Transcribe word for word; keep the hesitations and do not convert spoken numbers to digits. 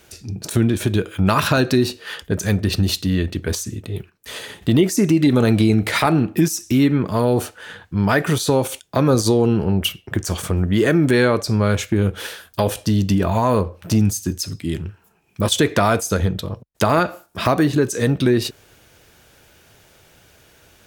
für, für die, nachhaltig letztendlich nicht die, die beste Idee. Die nächste Idee, die man dann gehen kann, ist eben auf Microsoft, Amazon und gibt es auch von VMware zum Beispiel, auf die D R-Dienste zu gehen. Was steckt da jetzt dahinter? Da habe ich letztendlich